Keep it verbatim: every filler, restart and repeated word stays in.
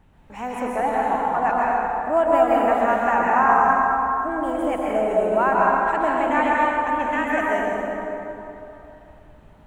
แพงสุดก็ได้เอาแบบรวดเร็วเลยนะคะแบบว่าพรุ่งนี้เสร็จเลยหรือว่าถ้าเป็นไปได้อาทิตย์หน้าเสร็จเลย